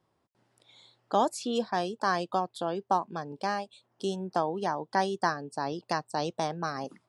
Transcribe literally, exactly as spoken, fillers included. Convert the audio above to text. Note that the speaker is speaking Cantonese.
嗰次喺大角嘴博文街見到有雞蛋仔格仔餅賣